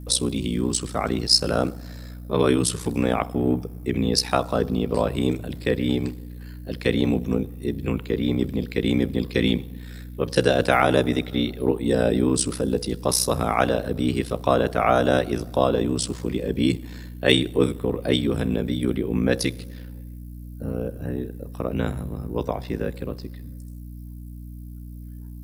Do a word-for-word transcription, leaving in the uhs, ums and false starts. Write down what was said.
رسوله يوسف عليه السلام، وهو يوسف بن يعقوب ابن إسحاق ابن إبراهيم الكريم الكريم ابن ابن الكريم ابن الكريم ابن الكريم. وابتدأ تعالى بذكر رؤيا يوسف التي قصها على أبيه، فقال تعالى: إذ قال يوسف لأبيه، أي اذكر أيها النبي لأمتك. قرأناها وضع في ذاكرتك.